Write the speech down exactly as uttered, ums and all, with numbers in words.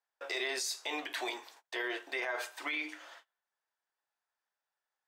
it is in between. There, they have three